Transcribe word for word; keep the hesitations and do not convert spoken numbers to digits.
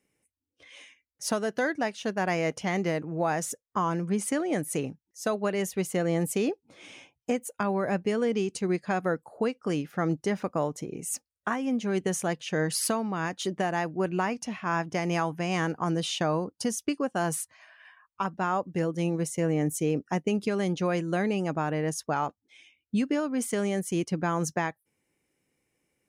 So the third lecture that I attended was on resiliency. So what is resiliency? It's our ability to recover quickly from difficulties. I enjoyed this lecture so much that I would like to have Danielle Van on the show to speak with us about building resiliency. I think you'll enjoy learning about it as well. You build resiliency to bounce back